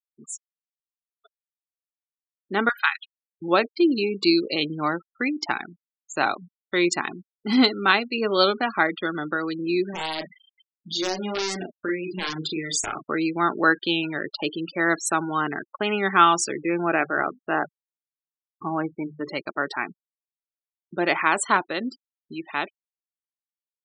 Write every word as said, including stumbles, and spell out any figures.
Number five, what do you do in your free time? So, free time. It might be a little bit hard to remember when you had genuine free time to yourself, where you weren't working or taking care of someone or cleaning your house or doing whatever else that always seems to take up our time. But it has happened. You've had